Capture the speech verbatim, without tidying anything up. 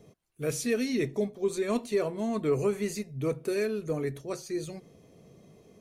La série est composée entièrement de revisites d'hôtels dans les trois saisons.